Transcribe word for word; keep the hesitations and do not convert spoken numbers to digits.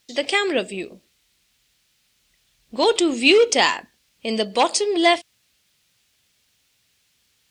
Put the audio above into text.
to the camera view. Go to View tab in the bottom left